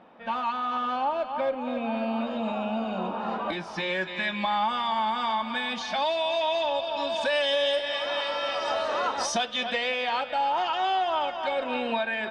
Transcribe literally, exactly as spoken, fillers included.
करूं इसे इत्माम शौक से सजदे अदा करूं। अरे